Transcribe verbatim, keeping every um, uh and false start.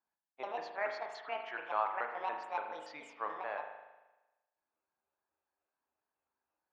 In this verse of scripture, God recommends that we cease from death.